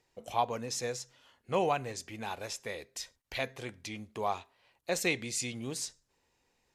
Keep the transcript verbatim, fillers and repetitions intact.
Mkhwabone says no one has been arrested. Patrick Dintwa, S A B C News,